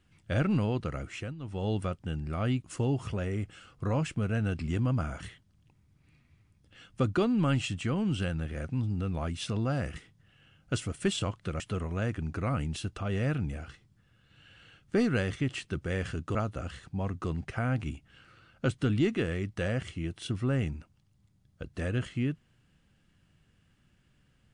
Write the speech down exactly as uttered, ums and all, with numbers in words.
Er no de rau shen of all wat nen laig vol clay, rosh mer en het liemamach. Va gun manche Jones en redden den laise leeg. As va visok der as der legen grind se taierniach. Ve rechit de bege gradach mar gun kagi, as de liege e derchiet se vleen. A derchiet